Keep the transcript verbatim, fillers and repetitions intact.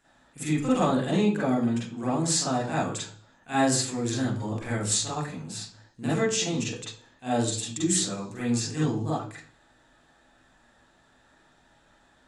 If you put on any garment wrong side out, as for example a pair of stockings, never change it, as to do so brings ill luck.